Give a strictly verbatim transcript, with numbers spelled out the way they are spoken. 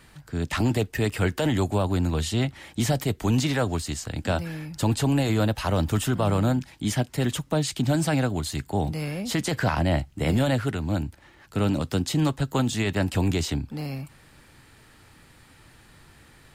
그 당대표의 결단을 요구하고 있는 것이 이 사태의 본질이라고 볼 수 있어요. 그러니까 네. 정청래 의원의 발언, 돌출 발언은 음. 이 사태를 촉발시킨 현상이라고 볼 수 있고 네. 실제 그 안에 내면의 네. 흐름은 그런 어떤 친노 패권주의에 대한 경계심. 네.